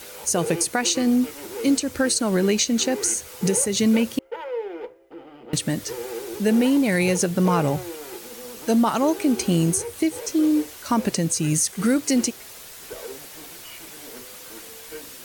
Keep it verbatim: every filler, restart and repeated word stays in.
self-expression, interpersonal relationships, decision-making, management. The main areas of the model. The model contains fifteen competencies grouped into